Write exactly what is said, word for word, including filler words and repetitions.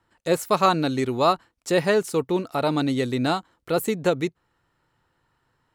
ಎಸ್ಫಹಾನ್ನಲ್ಲಿರುವ ಚೆಹೆಲ್ ಸೊಟುನ್ ಅರಮನೆಯಲ್ಲಿನ ಪ್ರಸಿದ್ಧ ಭಿತ್